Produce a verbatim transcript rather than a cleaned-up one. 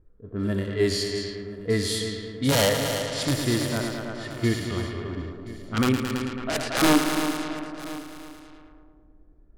at the minute is, is yeah, Smith is that security blanket. I mean, that's, I mean,